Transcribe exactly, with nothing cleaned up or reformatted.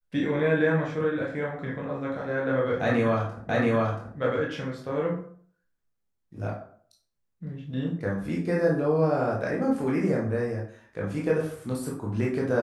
في أغنية اللي هي المشهورة الأخيرة ممكن يكون قصدك عليها، اللي ما بق- ما أنهي بقتش واحدة ما أنهي بقتش واحدة؟ ما بقتش مستغرب. لا، مش دي. كان في كده اللي هو تقريبا في قوليلي يا مراية، كان في كده في نص الكوبليه كده.